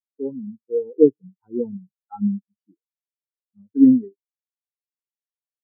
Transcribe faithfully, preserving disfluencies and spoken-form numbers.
说明说为什么他用达明机器人。呃，这边也